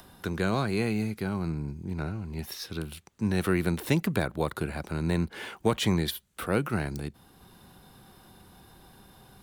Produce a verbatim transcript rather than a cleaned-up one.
them go, oh, yeah, yeah, go, and, you know, and you sort of never even think about what could happen. And then watching this program, they